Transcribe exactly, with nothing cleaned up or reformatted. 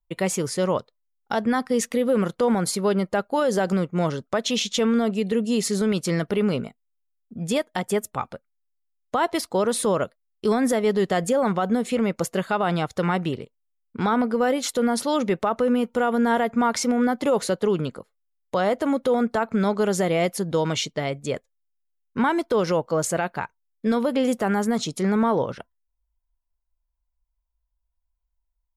— прикосился рот. Однако и с кривым ртом он сегодня такое загнуть может, почище, чем многие другие с изумительно прямыми. Дед — отец папы. Папе скоро сорок, и он заведует отделом в одной фирме по страхованию автомобилей. Мама говорит, что на службе папа имеет право наорать максимум на трех сотрудников. Поэтому-то он так много разоряется дома, считает дед. Маме тоже около сорока, но выглядит она значительно моложе.